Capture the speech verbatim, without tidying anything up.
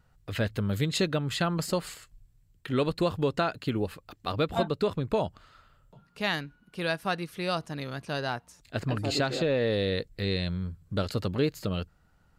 ואתה מבין שגם שם בסוף לא בטוח באותה, כאילו הרבה פחות בטוח מפה. כן, כאילו איפה עדיף להיות, אני באמת לא יודעת. את מרגישה שבארצות הברית, זאת אומרת,